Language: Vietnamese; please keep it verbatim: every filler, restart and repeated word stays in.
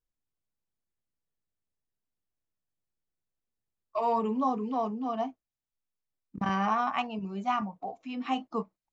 Ờ, đúng rồi, đúng rồi, đúng rồi đấy. Mà anh ấy mới ra một bộ phim hay cực.